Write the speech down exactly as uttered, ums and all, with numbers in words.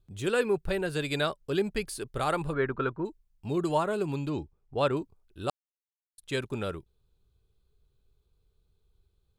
July ముప్పైన జరిగిన Olympics ప్రారంభ వేడుకలకు మూడు వారాల ముందు వారు లాస్ ఏంజెల్స్ చేరుకున్నారు.